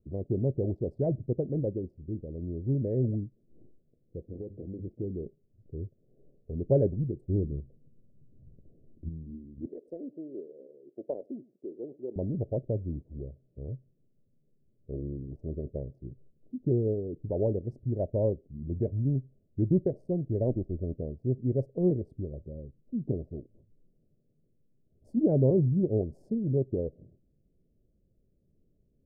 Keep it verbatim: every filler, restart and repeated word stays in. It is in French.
éventuellement chaos social, puis peut-être même bagaille civile dans la niaiserie, mais oui, ça pourrait tourner jusque-là. Okay? On n'est pas à l'abri de ça. Là. Puis les médecins, tu sais, euh, il faut penser aussi qu'eux autres, là, à un moment donné, il va falloir qu'ils fassent des soins hein, aux soins intensifs. Qui, que, qui va avoir le respirateur, puis le dernier, il y a deux personnes qui rentrent aux soins intensifs, il reste un respirateur. Qui qu'on sauve? S'il y en a un, lui, on le sait, là, que